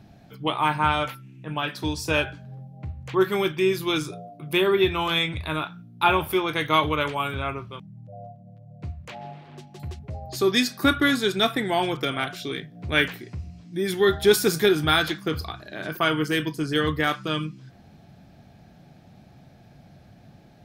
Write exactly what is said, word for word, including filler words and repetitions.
what I have in my tool set. Working with these was very annoying, and I, I don't feel like I got what I wanted out of them. So these clippers, there's nothing wrong with them actually. Like, these work just as good as magic clips if I was able to zero gap them.